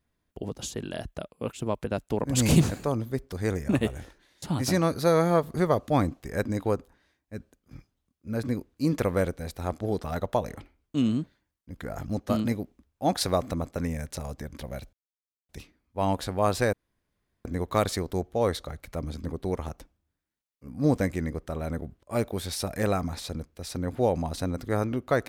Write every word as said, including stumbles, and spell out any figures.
puhuta silleen, että voiko se vaan pitää turpas kiinni. Niin, että on nyt vittu hiljaa. niin. niin siinä on, se on ihan hyvä pointti, että niinku, et, et näistä niinku introverteistähän puhutaan aika paljon mm-hmm. nykyään, mutta mm. niinku, onko se välttämättä niin, että sä oot introvertti, vai onko se vaan se, että niinku karsiutuu pois kaikki tämmöiset niinku turhat. Muutenkin niinku tällä niinku aikuisessa elämässä nyt tässä niin huomaa sen, että kyllähän nyt kaikki